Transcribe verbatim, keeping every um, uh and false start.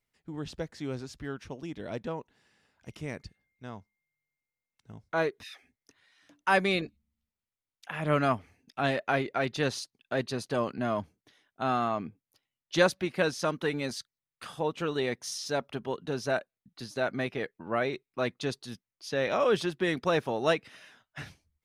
who respects you as a spiritual leader. I don't, I can't. No, no. I, I mean, I don't know. I, I, I just, I just don't know. Um, just because something is culturally acceptable, does that, does that make it right? Like, just to say, oh, it's just being playful. Like,